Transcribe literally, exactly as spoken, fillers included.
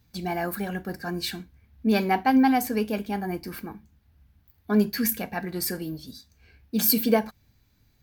Du mal à ouvrir le pot de cornichon, mais elle n'a pas de mal à sauver quelqu'un d'un étouffement. On est tous capables de sauver une vie. Il suffit d'apprendre.